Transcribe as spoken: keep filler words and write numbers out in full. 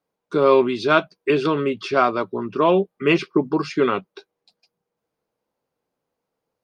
Que el visat és el mitjà de control més proporcionat.